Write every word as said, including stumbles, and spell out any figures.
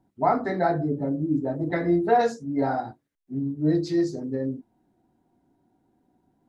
one thing that they can do is that they can invest their riches and then